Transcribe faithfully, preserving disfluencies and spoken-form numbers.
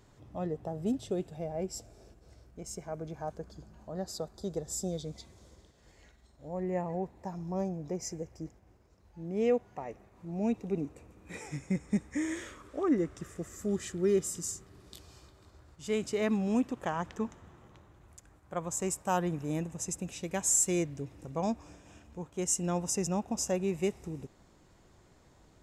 Olha, tá vinte e oito reais esse rabo de rato aqui. Olha só que gracinha, gente. Olha o tamanho desse daqui. Meu pai, muito bonito. Olha que fofucho esses. Gente, é muito cacto. Para vocês estarem vendo, vocês têm que chegar cedo, tá bom? Porque senão vocês não conseguem ver tudo.